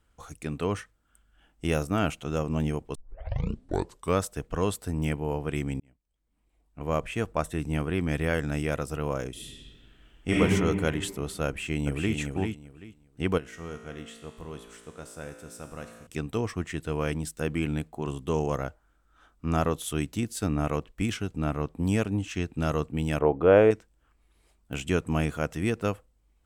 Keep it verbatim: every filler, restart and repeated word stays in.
Хакинтош. Я знаю, что давно не выпускал подкасты, просто не было времени. Вообще, в последнее время реально я разрываюсь. И большое количество сообщений в личку, и большое количество просьб, что касается собрать Хакинтош, учитывая нестабильный курс доллара. Народ суетится, народ пишет, народ нервничает, народ меня ругает, ждет моих ответов.